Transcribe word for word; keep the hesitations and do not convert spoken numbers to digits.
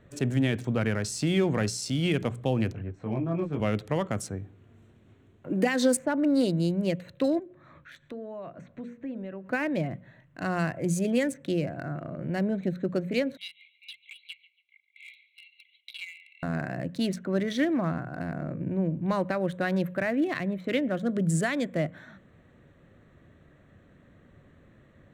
Обвиняют в ударе Россию. В России это вполне традиционно называют провокацией. Даже сомнений нет в том, что с пустыми руками а, Зеленский а, на Мюнхенскую конференцию а, киевского режима, а, ну, мало того, что они в крови, они все время должны быть заняты